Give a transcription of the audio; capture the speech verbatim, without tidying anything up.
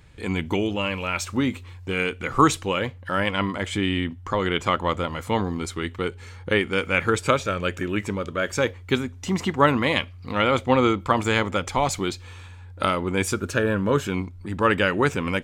in the goal line last week, the the Hurst play, all right, I'm actually probably going to talk about that in my film room this week, but hey, that, that Hurst touchdown, like they leaked him out the backside, because the teams keep running man. All right, that was one of the problems they had with that toss was uh, when they set the tight end in motion, he brought a guy with him, and that